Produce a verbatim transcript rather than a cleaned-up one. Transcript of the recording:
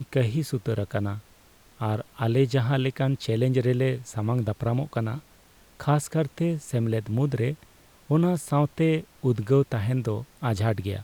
ᱠᱟᱹᱦᱤᱥ ᱩᱛᱟᱹᱨ ᱟᱠᱟᱱᱟ ᱟᱨ ᱟᱞᱮ ᱡᱟᱦᱟᱸ ᱞᱮᱠᱟᱱ ᱪᱮᱞᱮᱧᱡᱽ ᱨᱮᱞᱮ ᱥᱟᱢᱟᱝ ᱫᱟᱯᱨᱟᱢᱚᱜ ᱠᱟᱱᱟ, ᱠᱷᱟᱥ ᱠᱟᱨᱛᱮ ᱥᱮᱢᱞᱮᱫ ᱢᱩᱫᱽᱨᱮ, ᱚᱱᱟ ᱥᱟᱶᱛᱮ ᱩᱫᱽᱜᱟᱹᱣ ᱛᱟᱦᱮᱱ ᱫᱚ ᱟᱡᱷᱟᱴ ᱜᱮᱭᱟ ᱾